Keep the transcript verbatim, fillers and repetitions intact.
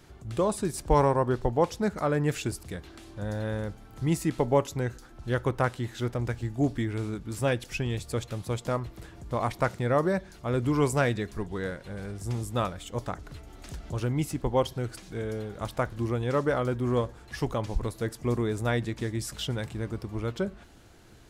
Dosyć sporo robię pobocznych, ale nie wszystkie. Eee, misji pobocznych jako takich, że tam takich głupich, że znajdź, przynieść coś tam, coś tam, to aż tak nie robię, ale dużo znajdziek próbuję e, z, znaleźć, o tak. Może misji pobocznych e, aż tak dużo nie robię, ale dużo szukam po prostu, eksploruję znajdziek, jakichś skrzynek i tego typu rzeczy.